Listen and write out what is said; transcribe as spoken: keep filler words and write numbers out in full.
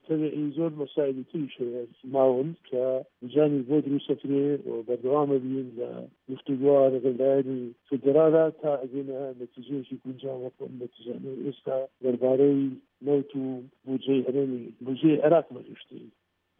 زۆر مەسایلەتی ماون کە بزانین بۆ دروستەکرێ و بەردەوامە بین لە گفتوگوها لەگەڵدایانی فدرالا تا ئەگەنە نەتیجەیەکی گونجاو وەکو نەتیجانەی ئێستا دەربارەی نەوت و بودجەی هەرێمی بودجەی عێراق مەگەشتی